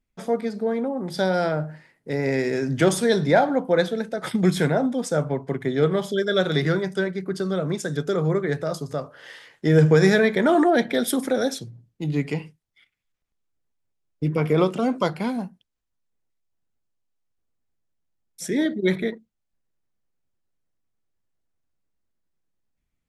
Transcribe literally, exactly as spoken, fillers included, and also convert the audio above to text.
fuck is going on? O sea, eh, yo soy el diablo, por eso él está convulsionando, o sea, por, porque yo no soy de la religión y estoy aquí escuchando la misa, yo te lo juro que yo estaba asustado. Y después dijeron que no, no, es que él sufre de eso. Y yo, ¿y qué? ¿Y para qué lo traen para acá? Sí, porque es que,